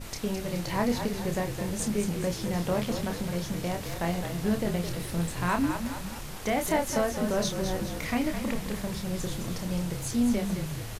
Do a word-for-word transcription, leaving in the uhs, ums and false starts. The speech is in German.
Gegenüber dem Tagesspiegel gesagt, wir müssen gegenüber China deutlich machen, welchen Wert Freiheit und Bürgerrechte für uns haben. Deshalb sollten deutsche Behörden keine Produkte von chinesischen Unternehmen beziehen, deren